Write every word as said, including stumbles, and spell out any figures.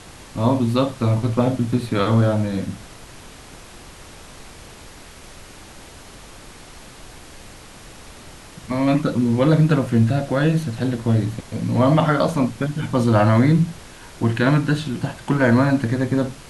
اه بالظبط، انا كنت بحب الفيسيو قوي يعني. ما انت بقول لك، انت لو فهمتها كويس هتحل كويس يعني. واهم حاجه اصلا تحفظ العناوين والكلام الدش اللي تحت كل عنوان، انت كده كده